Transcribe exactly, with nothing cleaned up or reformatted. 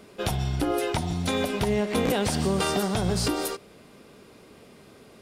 de aquellas cosas